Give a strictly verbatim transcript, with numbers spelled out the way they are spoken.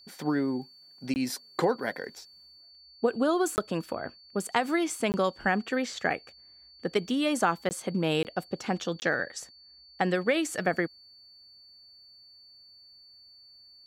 through these court records. What Will was looking for was every single peremptory strike that the D A's office had made of potential jurors, and the race of every